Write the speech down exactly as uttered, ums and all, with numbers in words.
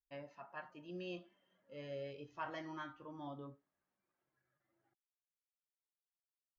eh, fa parte di me, eh, e farla in un altro modo.